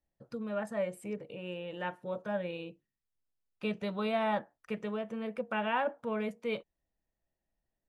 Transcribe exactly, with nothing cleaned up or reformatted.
tú me vas a decir eh, la cuota de que te voy a, que te voy a tener que pagar por este